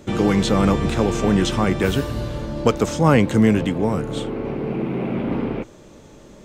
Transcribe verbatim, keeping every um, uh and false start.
Goings on out in California's high desert, but the flying community was.